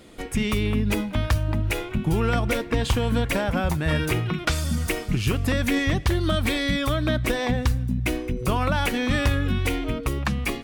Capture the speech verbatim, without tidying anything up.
Couleur de tes cheveux caramel. Je t'ai vu et tu m'as vu, on était dans la rue.